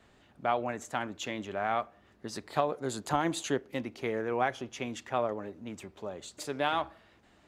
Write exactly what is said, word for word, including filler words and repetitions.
about when it's time to change it out. There's a color, there's a time strip indicator that will actually change color when it needs replaced. So now